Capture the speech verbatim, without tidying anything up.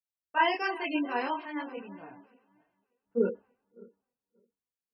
빨간색인가요? 하얀색인가요? 그